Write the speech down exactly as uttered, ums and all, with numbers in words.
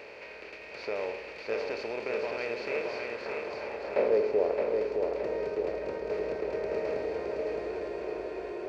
So that's just a little bit of behind the scenes. Avec toi, avec toi, avec toi.